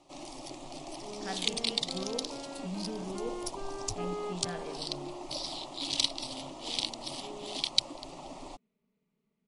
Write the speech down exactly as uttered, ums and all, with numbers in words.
Carditic group, Hindu group, and Cedar Avenue.